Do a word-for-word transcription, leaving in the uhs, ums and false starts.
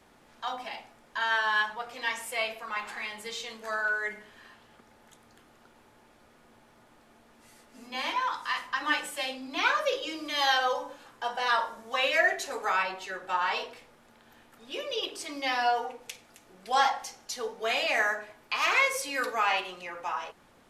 Okay, uh, what can I say for my transition word? Now, I, I might say, now that you know about where to ride your bike, you need to know what to wear as you're riding your bike.